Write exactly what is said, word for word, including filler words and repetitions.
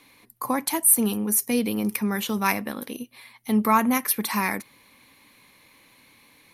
Quartet singing was fading in commercial viability, and Broadnax retired.